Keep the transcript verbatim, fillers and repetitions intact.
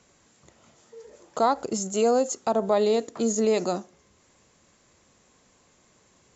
как сделать арбалет из лего